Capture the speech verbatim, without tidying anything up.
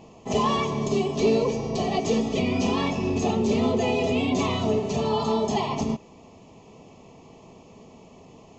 With you, but I just can't run from you, baby. Now it's all back.